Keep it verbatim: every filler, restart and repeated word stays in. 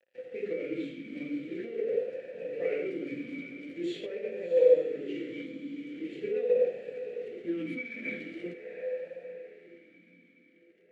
Because, privately, despite the law which is developed, in fact,